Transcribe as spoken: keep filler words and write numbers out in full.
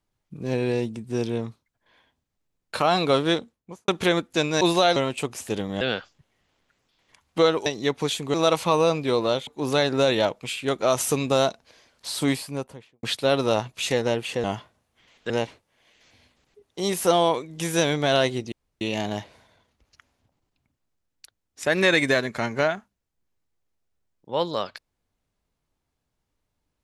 Nereye giderim? Kanka bir Mısır piramitlerine uzaylı görmeyi çok isterim ya. Değil mi? Böyle yapılışın yıllara falan diyorlar. Uzaylılar yapmış. Yok aslında su üstünde taşımışlar da bir şeyler bir şeyler. Şeyler. İnsan o gizemi merak ediyor yani. Sen nereye giderdin kanka? Vallahi